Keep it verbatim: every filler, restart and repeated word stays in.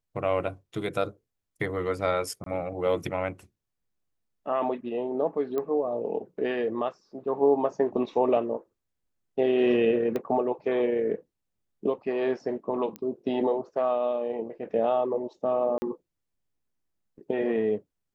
por ahora. ¿Tú qué tal? ¿Qué juegos has como jugado últimamente? Ah, muy bien, no, pues yo he jugado eh, más, yo juego más en consola, ¿no? Eh, de como lo que, lo que es en Call of Duty, me gusta en G T A, me gusta eh,